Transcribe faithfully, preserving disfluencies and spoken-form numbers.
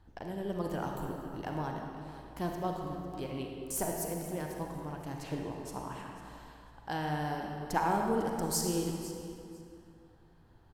أنا لا ما أقدر أكله للأمانة. كانت باقهم يعني تسعة وتسعين بالمئة أطباقهم مرة كانت حلوة صراحة. آه تعامل التوصيل